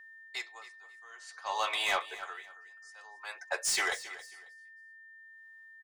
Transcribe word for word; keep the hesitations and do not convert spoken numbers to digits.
It was the first colony of the Corinthian settlement at Syracuse.